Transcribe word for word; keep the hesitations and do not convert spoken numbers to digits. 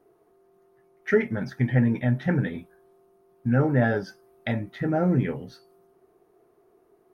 Treatments containing antimony, known as antimonials.